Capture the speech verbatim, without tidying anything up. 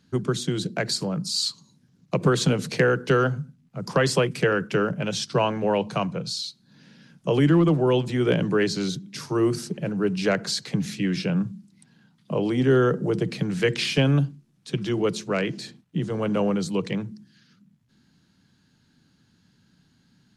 who pursues excellence, a person of character, a Christ-like character, and a strong moral compass, a leader with a worldview that embraces truth and rejects confusion, a leader with a conviction to do what's right, even when no one is looking,